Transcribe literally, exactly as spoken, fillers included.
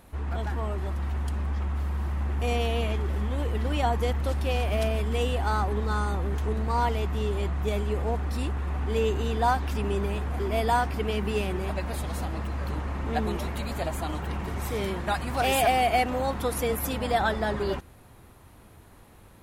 D'accordo. Eh, lui, lui ha detto che eh, lei ha una, un male di, degli occhi, le i lacrime, le lacrime viene. Vabbè, questo lo sanno tutti, la mm. congiuntivite la sanno tutti. Sì. No, io vorrei è, sapere... è molto sensibile alla luce.